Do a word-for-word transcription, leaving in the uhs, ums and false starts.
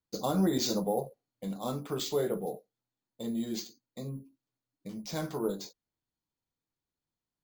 unreasonable and unpersuadable, and used in, intemperate